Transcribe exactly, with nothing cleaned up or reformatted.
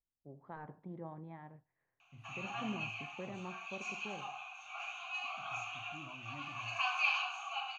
pujar, tironear, pero es como si fuera más fuerte que él. Sí, obviamente,